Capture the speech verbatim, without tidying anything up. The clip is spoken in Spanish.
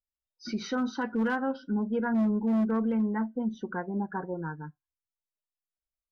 Si son saturados no llevan ningún doble enlace en su cadena carbonada.